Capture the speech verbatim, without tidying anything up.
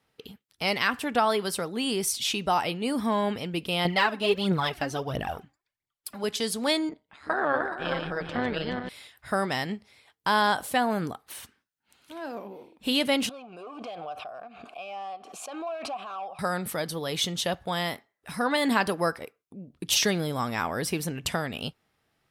And after Dolly was released, she bought a new home and began navigating life as a widow, which is when her and her attorney, Herman, uh, fell in love. Oh. He eventually moved in with her, and similar to how her and Fred's relationship went, Herman had to work extremely long hours. He was an attorney.